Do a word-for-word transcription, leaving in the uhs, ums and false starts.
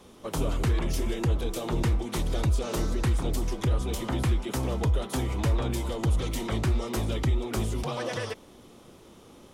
Веришь или нет, этому не будет конца. Не ведись на кучу грязных и безликих провокаций. Мало ли кого с какими думами закинули сюда.